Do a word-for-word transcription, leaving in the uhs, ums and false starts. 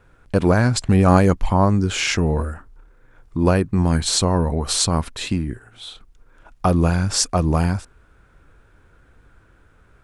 At last may I upon this shore lighten my sorrow with soft tears. Alas, alas!